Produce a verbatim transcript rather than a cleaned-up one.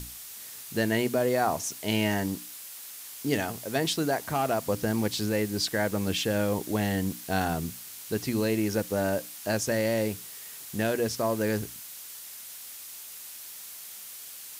than anybody else. And, you know, eventually that caught up with him, which is they described on the show when um, the two ladies at the S A A noticed all the